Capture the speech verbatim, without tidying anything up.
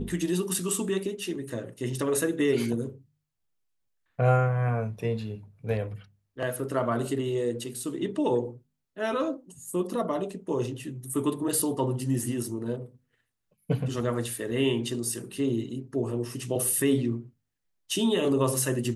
que o Diniz não conseguiu subir aquele time, cara. Que a gente tava na Série B ainda, né? Ah, entendi. Lembro. É, foi o trabalho que ele eh, tinha que subir. E, pô, era, foi um trabalho que, pô, a gente. Foi quando começou o tal do dinizismo, né? Que jogava diferente, não sei o quê. E, porra, um futebol feio. Tinha o negócio da saída de